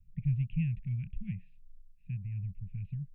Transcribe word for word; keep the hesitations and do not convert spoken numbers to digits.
because he can't go it twice," said the other professor.